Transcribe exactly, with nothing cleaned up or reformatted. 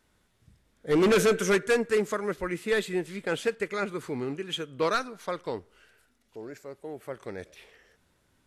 En mil novecentos oitenta, informes policiais identifican sete clans do fume, un deles é Dorado Falcón, con Luis Falcón Falconetti.